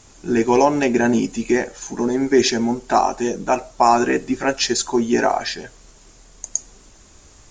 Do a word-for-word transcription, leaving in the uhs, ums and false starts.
Le colonne granitiche furono invece montate dal padre di Francesco Jerace.